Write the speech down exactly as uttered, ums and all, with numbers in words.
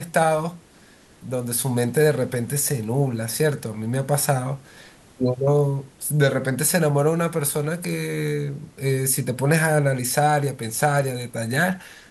estado donde su mente de repente se nubla, ¿cierto? A mí me ha pasado. Uno de repente se enamora de una persona que eh, si te pones a analizar y a pensar y a detallar,